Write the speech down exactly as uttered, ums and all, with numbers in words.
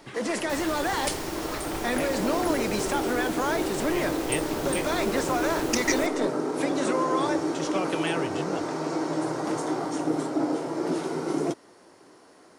It just goes in like that. And whereas normally you'd be stuffing around for ages, wouldn't you? Yep. But yep. Bang, just like that. You're connected. Fingers are all right. Just like a marriage, isn't it?